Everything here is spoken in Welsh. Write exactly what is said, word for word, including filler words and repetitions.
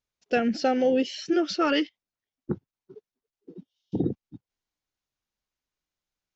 Dawns am wyth nos sori.